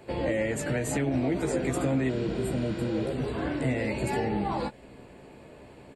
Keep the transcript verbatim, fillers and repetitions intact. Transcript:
É, esclareceu muito essa questão de, dessa muito, é, questão